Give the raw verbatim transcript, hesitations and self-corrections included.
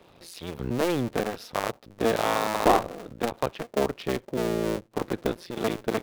pasiv, neinteresat de a, de a face orice cu proprietățile intelectuale